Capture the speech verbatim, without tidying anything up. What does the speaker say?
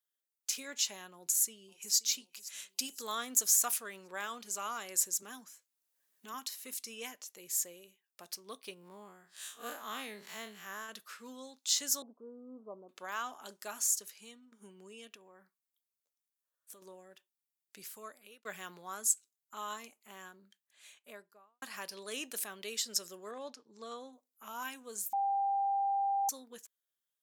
Tear-channeled sea, his cheek, deep lines of suffering round his eyes, his mouth. Not fifty yet, they say, but looking more. What iron pen had cruel, chiseled groove on the brow august of him whom we adore? The Lord, before Abraham was, I am. Ere God had laid the foundations of the world, lo, I was the with